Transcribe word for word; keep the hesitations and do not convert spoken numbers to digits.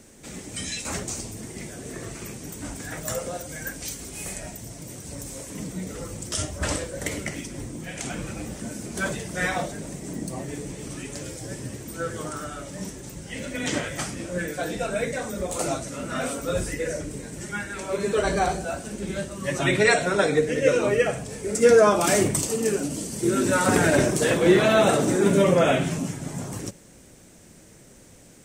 देखा जाता ना लग जाता भाई इधर जा रहा है भैया इधर चल रहा है।